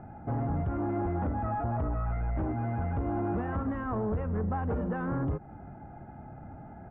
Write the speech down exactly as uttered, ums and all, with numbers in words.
Well, now everybody's done